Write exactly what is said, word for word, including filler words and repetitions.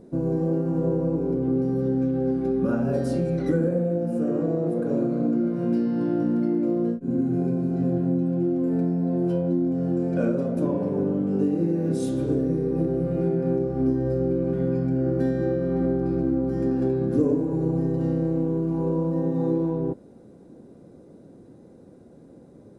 Mighty breath of God, upon this place, Lord.